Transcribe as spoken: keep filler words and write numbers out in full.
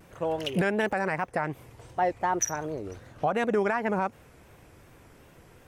โครงเดินเดินไปทางไหนครับอาจารย์ไปตามทางนี่อยู่อ๋อเดินไปดูก็ได้ใช่ไหมครับ